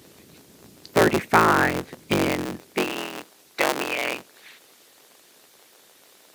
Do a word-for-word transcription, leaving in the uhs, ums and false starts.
thirty-five in the Daumier.